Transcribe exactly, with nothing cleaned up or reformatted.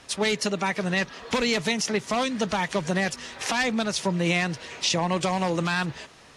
its way to the back of the net, but he eventually found the back of the net five minutes from the end. Sean O'Donnell, the man